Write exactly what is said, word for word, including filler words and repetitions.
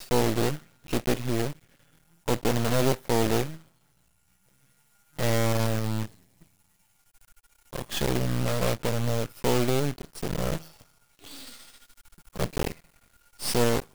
folder, keep it here, open another folder, and actually now open another folder, that's enough. Okay, so